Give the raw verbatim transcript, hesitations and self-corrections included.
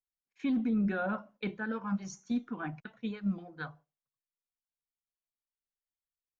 Filbinger est alors investi pour un quatrième mandat.